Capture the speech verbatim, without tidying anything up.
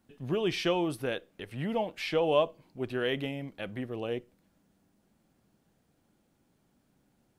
It really shows that if you don't show up with your A game at Beaver Lake,